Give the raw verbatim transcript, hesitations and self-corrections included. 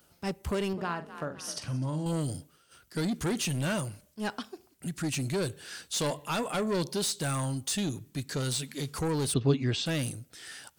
by putting God first. Come on. Girl, you're preaching now. Yeah. You're preaching good. So I, I wrote this down, too, because it, it correlates with what you're saying.